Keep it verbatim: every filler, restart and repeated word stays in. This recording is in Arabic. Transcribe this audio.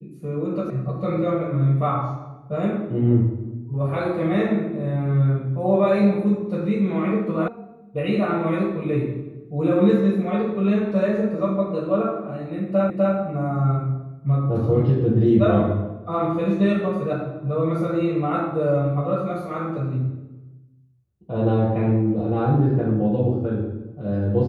في وانت اكتر من كده ما ما ينفعش، فاهم؟ امم. وحاجه كمان، آه هو بقى ايه، المفروض التدريب مواعيده بتبقى بعيد عن مواعيد الكليه، ولو نزلت في مواعيد الكليه انت لازم تظبط جدولك ان انت انت ما ما ما تخ- ما تفوتش تخليش التدريب، ده. اه. اه، ما تخليش ده يخبط في ده، اللي هو مثلا ايه، ميعاد محاضرات في نفس ميعاد التدريب. انا كان انا عندي كان الموضوع مختلف. آه، بص،